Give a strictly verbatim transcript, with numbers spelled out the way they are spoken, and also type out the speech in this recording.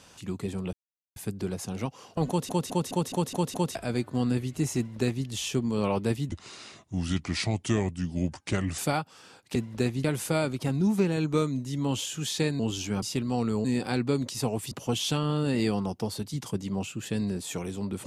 l'occasion de la fête de la Saint-Jean. On continue, continue, continue, continue, continue, continue. Avec mon invité, c'est David Chaumont. Alors David, vous êtes le chanteur du groupe Kalfa. David Kalfa avec un nouvel album Dimanche sous chêne, onze juin. Officiellement le album qui sort au fil prochain et on entend ce titre Dimanche sous chêne sur les ondes de France.